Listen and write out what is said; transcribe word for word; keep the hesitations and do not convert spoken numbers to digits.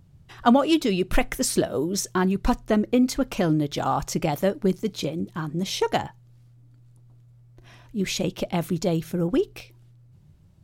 And what you do, you prick the sloes and you put them into a kilner jar together with the gin and the sugar. You shake it every day for a week.